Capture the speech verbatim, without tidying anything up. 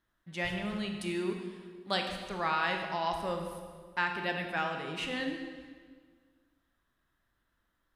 genuinely do like thrive off of academic validation,